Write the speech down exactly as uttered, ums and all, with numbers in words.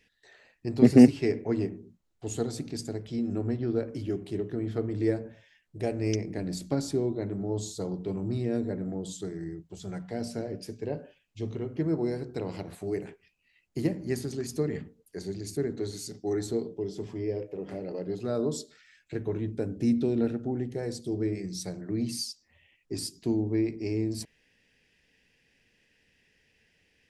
Entonces Ujú. dije, oye, pues ahora sí que estar aquí no me ayuda y yo quiero que mi familia gane, gane espacio, ganemos autonomía, ganemos eh, pues una casa, etcétera. Yo creo que me voy a trabajar fuera. Y ya, y esa es la historia, esa es la historia. Entonces, por eso, por eso fui a trabajar a varios lados, recorrí tantito de la República, estuve en San Luis, estuve en